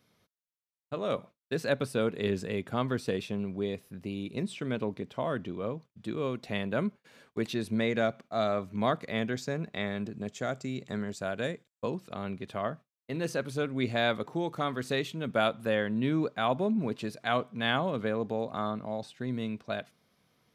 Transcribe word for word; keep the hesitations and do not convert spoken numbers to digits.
Hello. This episode is a conversation with the instrumental guitar duo, Duo Tandem, which is made up of Mark Anderson and Nachati Emirzadeh, both on guitar. In this episode, we have a cool conversation about their new album, which is out now, available on all streaming platforms.